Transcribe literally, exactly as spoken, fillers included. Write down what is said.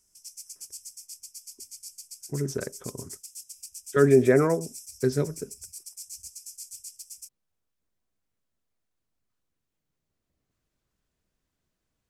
What is that called? Surgeon General? Is that what it?